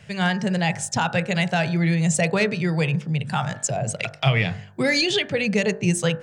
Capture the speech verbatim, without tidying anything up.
Moving on to the next topic, and I thought you were doing a segue, but you were waiting for me to comment, so I was like, oh yeah. We're usually pretty good at these like